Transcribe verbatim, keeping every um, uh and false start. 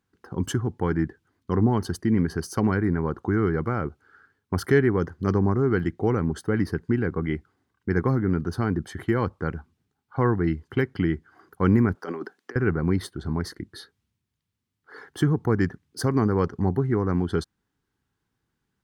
on psühhopaadid normaalsest inimesest sama erinevad kui öö ja päev, maskeerivad nad oma röövellikku olemust väliselt millegagi, mida kahekümnenda sajandi psühhiaater Harvey Cleckley on nimetanud terve mõistuse maskiks. Psühhopaadid sarnanevad oma põhiolemuses